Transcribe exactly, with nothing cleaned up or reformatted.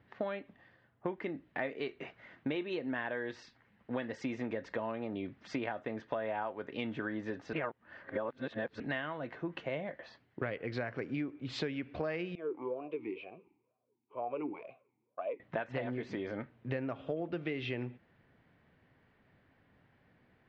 point, who can... I, it, maybe it matters when the season gets going and you see how things play out with injuries. It's now, like, who cares? Right, exactly. You So you play your own division, home and away, right? That's then half your season. Then the whole division...